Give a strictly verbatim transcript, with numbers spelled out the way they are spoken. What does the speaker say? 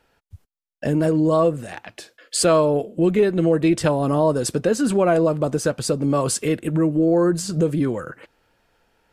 And I love that. So we'll get into more detail on all of this, but this is what I love about this episode the most. It, it rewards the viewer.